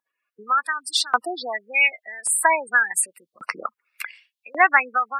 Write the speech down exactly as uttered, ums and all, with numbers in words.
Il m'a entendu chanter, j'avais euh, seize ans à cette époque-là. Et là, ben, il va voir